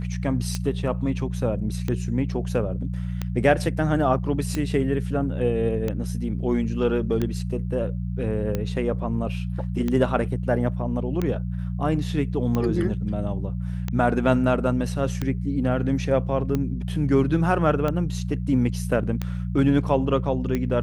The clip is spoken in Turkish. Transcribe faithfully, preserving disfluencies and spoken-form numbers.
küçükken bisiklet şey yapmayı çok severdim. Bisiklet sürmeyi çok severdim. Ve gerçekten hani akrobasi şeyleri falan e, nasıl diyeyim oyuncuları böyle bisiklette e, şey yapanlar, dilli de hareketler yapanlar olur ya. Aynı sürekli onlara Hı hı. özenirdim ben abla. Merdivenlerden mesela sürekli inerdim, şey yapardım. Bütün gördüğüm her merdivenden bisikletle inmek isterdim. Önünü kaldıra kaldıra gider.